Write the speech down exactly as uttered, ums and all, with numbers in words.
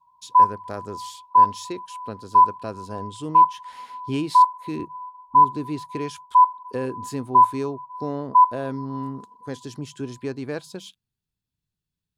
adaptadas a anos secos, plantas adaptadas a anos úmidos, e é isso que o David Crespo eh, desenvolveu com, hum, com estas misturas biodiversas.